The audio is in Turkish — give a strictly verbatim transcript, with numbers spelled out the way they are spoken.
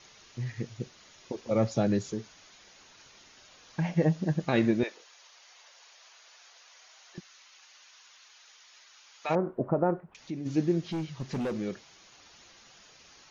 Fotoğraf sahnesi. Aynen öyle. Ben o kadar küçükken izledim ki hatırlamıyorum.